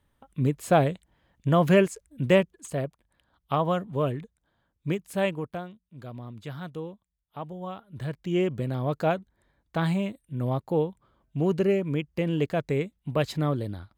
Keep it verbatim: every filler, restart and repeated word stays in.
ᱢᱤᱛᱥᱟᱭ novels that shaped ᱟᱣᱟᱨ world ᱢᱤᱛᱥᱟᱭ ᱜᱚᱴᱟᱝ ᱜᱟᱢᱟᱢ ᱡᱟᱦᱟᱸ ᱫᱚ ᱟᱵᱚᱣᱟᱜ ᱫᱷᱟᱹᱨᱛᱤᱭ ᱵᱮᱱᱟᱣ ᱟᱠᱟᱫ ᱛᱟᱦᱮᱸ ᱱᱚᱣᱟ ᱠᱚ ᱢᱩᱫᱽᱨᱮ ᱢᱤᱫᱴᱮᱱ ᱞᱮᱠᱟᱛᱮ ᱵᱟᱪᱷᱱᱟᱣ ᱞᱮᱱᱟ ᱾